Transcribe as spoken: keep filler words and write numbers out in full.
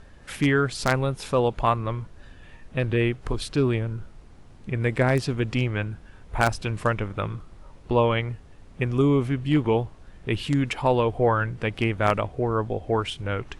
Fear, silence fell upon them, and a postilion, in the guise of a demon, passed in front of them, blowing, in lieu of a bugle, a huge hollow horn that gave out a horrible hoarse note.